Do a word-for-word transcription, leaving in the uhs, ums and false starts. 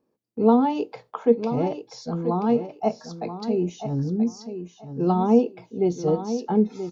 Like crickets like and like expectations, like, expectations, like lizards and